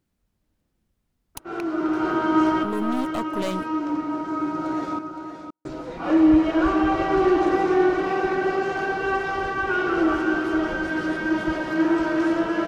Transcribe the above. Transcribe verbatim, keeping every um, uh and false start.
Lomi okleng